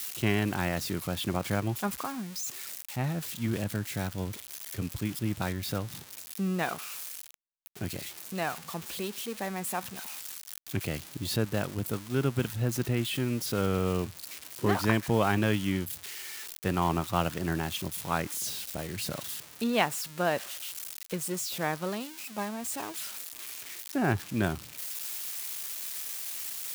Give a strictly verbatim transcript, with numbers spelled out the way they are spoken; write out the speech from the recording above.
Can I ask you a question about travel? Of course. Have you ever traveled completely by yourself? No. Okay. No, completely by myself, no. Okay, you said that with a little bit of hesitation. So, for no. example, I know you've been on a lot of international flights by yourself. Yes, but is this traveling by myself? Uh, no.